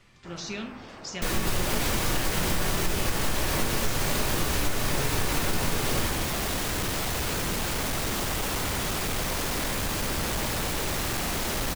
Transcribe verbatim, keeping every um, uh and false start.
explosión se ha